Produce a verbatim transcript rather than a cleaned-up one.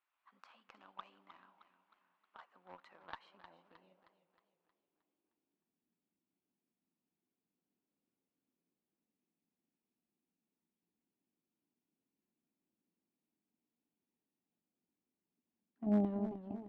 and taken away now by the water rushing over you. I know that you